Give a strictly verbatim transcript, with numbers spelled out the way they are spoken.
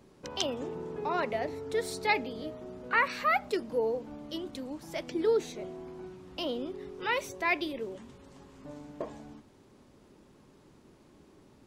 In order to study, I had to go into seclusion in my study room.